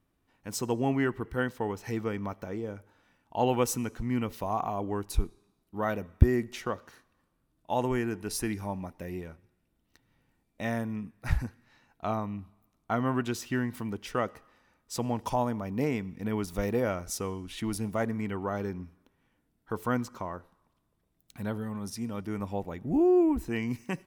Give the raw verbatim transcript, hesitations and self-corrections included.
And so the one we were preparing for was Heva y Mataya. All of us in the commune of Fa'a were to ride a big truck all the way to the city hall, Mataya. And um, I remember just hearing from the truck someone calling my name, and it was Vairea. So she was inviting me to ride in her friend's car. And everyone was, you know, doing the whole like, woo thing.